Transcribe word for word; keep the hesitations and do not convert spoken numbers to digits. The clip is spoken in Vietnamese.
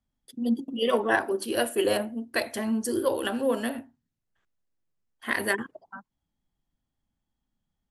Nên thiết kế đầu vào của chị ơi phải là cạnh tranh dữ dội lắm luôn đấy. Hạ giá.